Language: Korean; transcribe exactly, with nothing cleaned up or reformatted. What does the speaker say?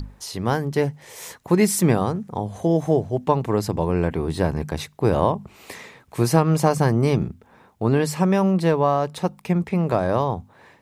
지만 이제 곧 있으면 어, 호호 호빵 불어서 먹을 날이 오지 않을까 싶고요. 구삼사사님 오늘 삼형제와 첫 캠핑 가요.